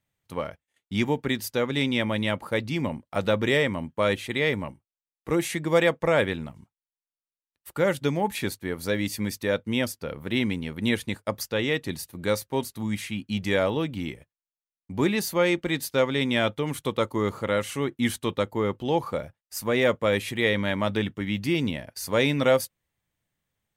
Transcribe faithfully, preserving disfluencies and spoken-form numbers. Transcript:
его представлениям о необходимом, одобряемом, поощряемом, проще говоря, правильном. В каждом обществе, в зависимости от места, времени, внешних обстоятельств, господствующей идеологии, были свои представления о том, что такое хорошо и что такое плохо, своя поощряемая модель поведения, свои нравственные